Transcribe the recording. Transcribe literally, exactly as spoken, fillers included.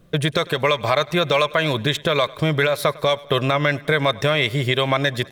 ଆୟୋଜିତ କେବଳ ଭାରତୀୟ ଦଳ ପାଇଁ ଉଦ୍ଦିଷ୍ଟ ଲକ୍ଷ୍ମୀ ବିଳାସ କପ୍ ଟୁର୍ଣ୍ଣାମେଣ୍ଟରେ ମଧ୍ୟ ଏହି ହିରୋମାନେ ଜିତିଛନ୍ତି।